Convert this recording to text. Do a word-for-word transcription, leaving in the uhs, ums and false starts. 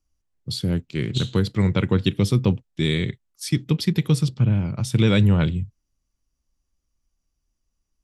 O sea que le puedes preguntar cualquier cosa, top, de, sí, top siete cosas para hacerle daño a alguien.